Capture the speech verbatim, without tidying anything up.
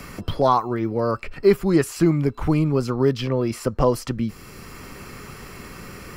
plot rework if we assume the Queen was originally supposed to be